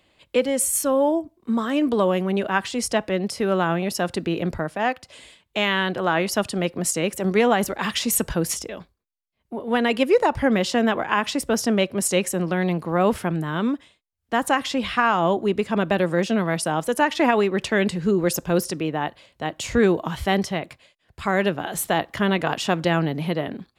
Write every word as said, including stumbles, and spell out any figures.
It is so mind-blowing when you actually step into allowing yourself to be imperfect and allow yourself to make mistakes and realize we're actually supposed to. When I give you that permission that we're actually supposed to make mistakes and learn and grow from them, that's actually how we become a better version of ourselves. That's actually how we return to who we're supposed to be, that, that true, authentic part of us that kind of got shoved down and hidden.